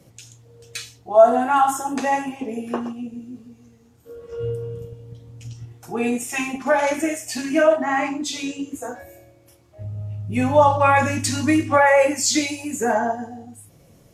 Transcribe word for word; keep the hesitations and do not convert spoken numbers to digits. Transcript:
What an awesome day it is. We sing praises to your name, Jesus. You are worthy to be praised, Jesus.